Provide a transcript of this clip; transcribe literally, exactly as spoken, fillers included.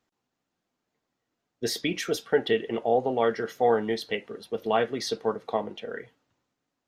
The speech was printed in all the larger foreign newspapers with lively supportive commentary.